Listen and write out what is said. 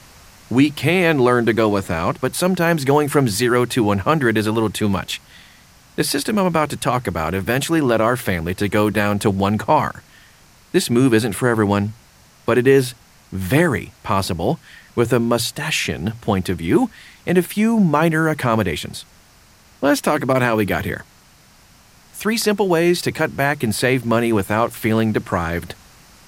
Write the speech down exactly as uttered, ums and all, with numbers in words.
We can learn to go without, but sometimes going from zero to one hundred is a little too much. The system I'm about to talk about eventually led our family to go down to one car. This move isn't for everyone, but it is very possible with a mustachian point of view and a few minor accommodations. Let's talk about how we got here. Three simple ways to cut back and save money without feeling deprived.